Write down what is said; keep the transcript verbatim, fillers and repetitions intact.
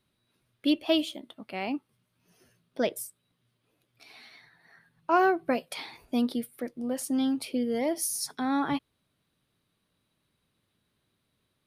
Be patient, okay? Please. All right. Thank you for listening to this. Uh, I